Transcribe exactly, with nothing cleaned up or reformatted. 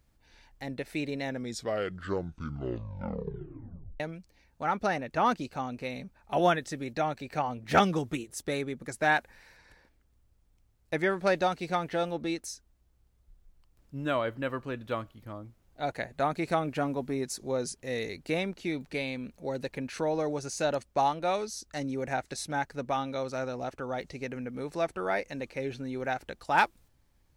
and defeating enemies via jumping on them. When I'm playing a Donkey Kong game, I want it to be Donkey Kong Jungle Beats, baby, because that... Have you ever played Donkey Kong Jungle Beats? No, I've never played a Donkey Kong. Okay, Donkey Kong Jungle Beats was a GameCube game where the controller was a set of bongos, and you would have to smack the bongos either left or right to get them to move left or right, and occasionally you would have to clap.